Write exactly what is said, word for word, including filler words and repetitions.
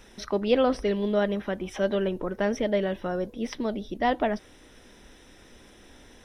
Los gobiernos del mundo han enfatizado la importancia del alfabetismo digital para